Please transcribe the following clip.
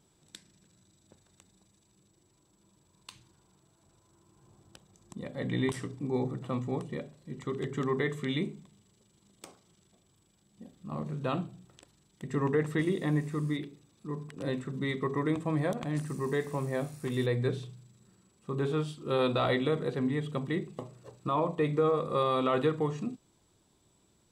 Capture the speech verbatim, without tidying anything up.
Yeah, ideally it should go with some force. Yeah, it should it should rotate freely. Yeah, now it is done. It should rotate freely, and it should be it should be protruding from here, and it should rotate from here freely like this. So this is uh, the idler assembly is complete. Now take the uh, larger portion